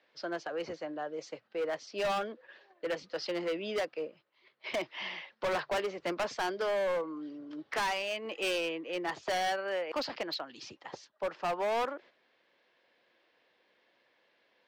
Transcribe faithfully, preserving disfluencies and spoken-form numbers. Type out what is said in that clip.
Personas a veces en la desesperación de las situaciones de vida que por las cuales estén pasando, caen en, en hacer cosas que no son lícitas. Por favor,